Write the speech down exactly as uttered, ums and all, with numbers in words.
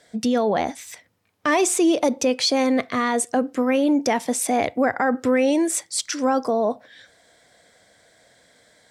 deal with. I see addiction as a brain deficit where our brains struggle